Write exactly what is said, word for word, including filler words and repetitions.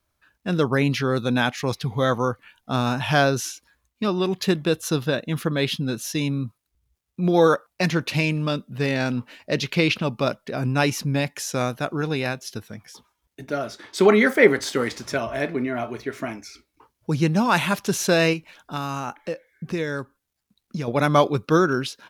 and the ranger or the naturalist or whoever uh, has, you know, little tidbits of uh, information that seem more entertainment than educational, but a nice mix uh, that really adds to things. It does. So what are your favorite stories to tell, Ed, when you're out with your friends? Well, you know, I have to say uh, they're, you know, when I'm out with birders,